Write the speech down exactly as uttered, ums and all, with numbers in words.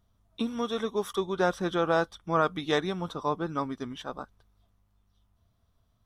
این مدل گفتگو در تجارت مربیگری متقابل نامیده می شود.